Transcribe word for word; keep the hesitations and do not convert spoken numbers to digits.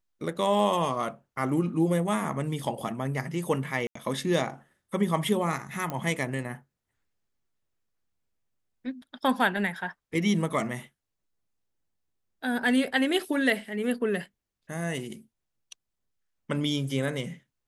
แล้วก็อ่ารู้รู้ไหมว่ามันมีของขวัญบางอย่างที่คนไทยอะเขาเชื่อเขามีความเชื่อว่าห้ามเอาให้กันด้วยนะอืมของขวัญอันไหนคะเคยได้ยินมาก่อนไหมเอออันนี้อันนี้ไม่คุ้นเลยอันนี้ไม่คุ้นเลยใช่มันมีจริงๆแล้วเนี่ย